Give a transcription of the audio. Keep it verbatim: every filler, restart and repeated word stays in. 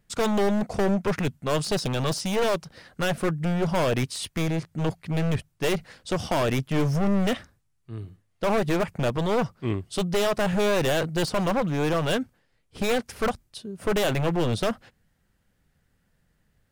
skal noen komme på slutten av sesongen og si da, at nei, for du har ikke spilt nok minutter, så har ikke du vunnet. Mm. Da har ikke du vært med på noe. Mm. Så det at jeg hører, det samme hadde vi jo i Ranheim, helt flatt fordeling av bonuser.